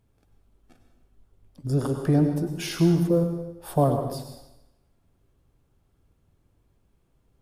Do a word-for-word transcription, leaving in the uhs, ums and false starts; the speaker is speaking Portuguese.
De repente chuva forte